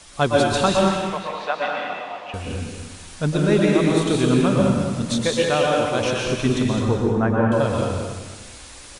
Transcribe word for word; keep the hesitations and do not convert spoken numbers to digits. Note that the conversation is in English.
I was tightly cross-examined, and the lady understood in a moment and sketched out what I should put into my book when I got home.